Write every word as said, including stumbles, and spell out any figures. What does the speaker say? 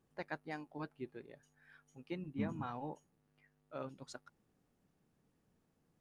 tekad yang kuat gitu ya. Mungkin dia hmm. mau uh, untuk sek-